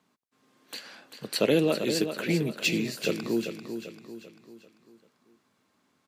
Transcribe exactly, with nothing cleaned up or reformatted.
Mozzarella is a creamy cheese that goes